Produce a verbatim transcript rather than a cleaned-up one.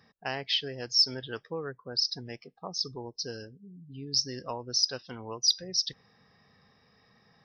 I actually had submitted a pull request to make it possible to use the, all this stuff in a world space to